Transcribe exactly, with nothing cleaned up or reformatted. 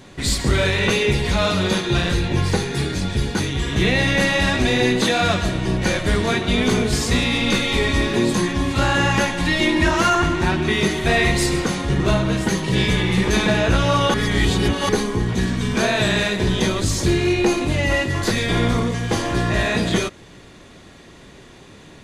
Spray colored lenses, the image of everyone you see is reflecting a happy face. Love is the key that always knew. Then you'll see it too, and you'll